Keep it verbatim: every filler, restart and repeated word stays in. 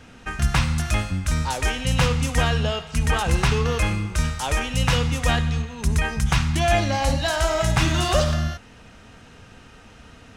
I really love you, I love you, I love you. I really love you, I do. Girl, I love you.